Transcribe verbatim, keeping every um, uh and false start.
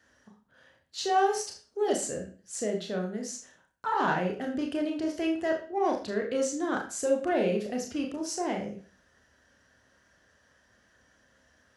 Just listen, said Jonas. I am beginning to think that Walter is not so brave as people say.